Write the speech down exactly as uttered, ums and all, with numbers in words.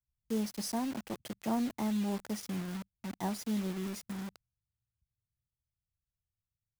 He is the son of Doctor John M. Walker Senior and Elsie and Louise Mead.